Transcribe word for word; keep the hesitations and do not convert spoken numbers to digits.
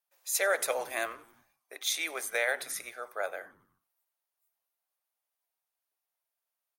Sarah told him that she was there to see her brother.